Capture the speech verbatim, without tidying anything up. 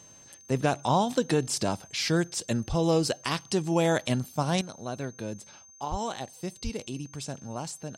They've got all the good stuff, shirts and polos, activewear, and fine leather goods, all at fifty to eighty percent less than